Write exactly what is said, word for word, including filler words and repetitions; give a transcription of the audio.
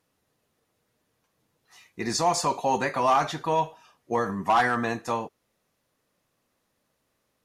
It is also called ecological or environmental